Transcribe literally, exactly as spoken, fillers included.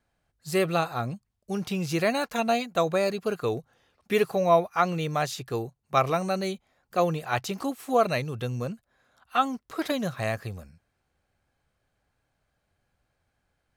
जेब्ला आं उनथिं जिरायना थानाय दावबायारिफोरखौ बिरखंआव आंनि मासिखौ बारलांनानै गावनि आथिंखौ फुवारनाय नुदोंमोन, आं फोथायनो हायाखैमोन!